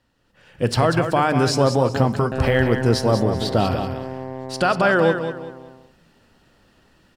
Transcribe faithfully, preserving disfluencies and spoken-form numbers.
It's hard, it's hard to find, find this level of comfort paired with this level of style. Stop by our